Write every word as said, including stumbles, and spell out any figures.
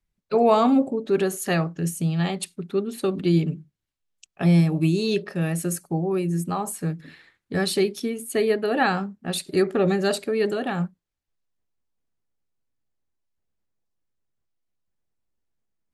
Eu amo cultura celta, assim, né? Tipo, tudo sobre é, Wicca, essas coisas. Nossa, eu achei que você ia adorar. Acho que eu, pelo menos, acho que eu ia adorar.